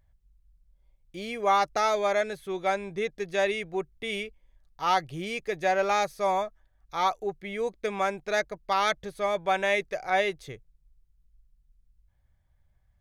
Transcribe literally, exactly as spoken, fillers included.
ई वातावरण सुगन्धित जड़ी बूटी आ घीक जरलासँ आ उपयुक्त मन्त्रक पाठसँ बनैत अछि।